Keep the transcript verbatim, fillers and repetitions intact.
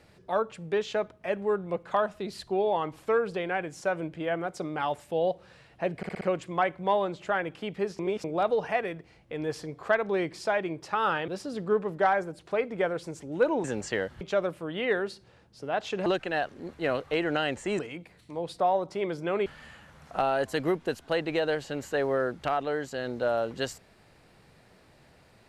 Archbishop Edward McCarthy School on Thursday night at seven p m That's a mouthful. Head coach Mike Mullins trying to keep his team level-headed in this incredibly exciting time. This is a group of guys that's played together since little seasons here, each other for years, so that should help. Looking at, you know, eight or nine seasons. League. Most all the team has known each other. Uh, it's a group that's played together since they were toddlers, and uh, just